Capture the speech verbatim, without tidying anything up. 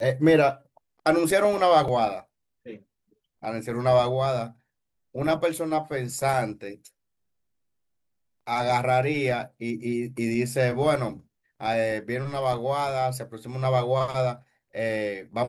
Eh, mira, anunciaron una vaguada, Sí. anunciaron una vaguada. Una persona pensante agarraría y, y, y dice, bueno, eh, viene una vaguada, se aproxima una vaguada, eh, vamos